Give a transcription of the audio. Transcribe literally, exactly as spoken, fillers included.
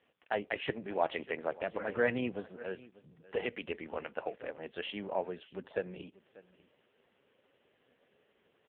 I, I shouldn't be watching things like that. But my granny was uh, the hippy dippy one of the whole family, so she always would send me